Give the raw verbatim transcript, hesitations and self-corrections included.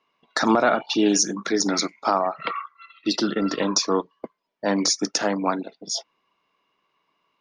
Kamara appears in "Prisoners of Power", "Beetle and the Ant Hill", and "The Time Wanderers".